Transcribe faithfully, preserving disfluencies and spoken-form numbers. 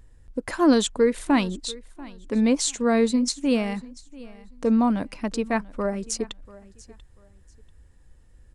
The colours grew faint, the mist rose into the air, the monarch had evaporated.